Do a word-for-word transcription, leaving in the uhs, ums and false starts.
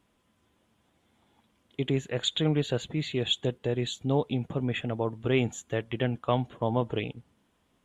It is extremely suspicious that there is no information about brains that didn't come from a brain.